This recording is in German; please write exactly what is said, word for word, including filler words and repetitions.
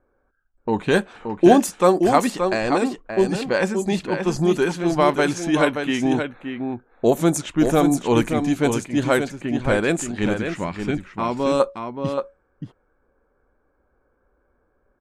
Okay. okay. Und dann habe ich, hab ich einen, und ich weiß jetzt nicht, ob das nur deswegen war, weil sie halt gegen, halt gegen Offense gespielt haben, oder gegen Defenses, die halt gegen Tight Ends relativ schwach sind, aber, aber,